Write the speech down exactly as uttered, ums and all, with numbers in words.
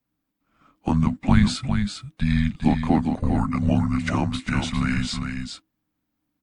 On the place, place, dit le Concorde among the jumps, jumps, lays,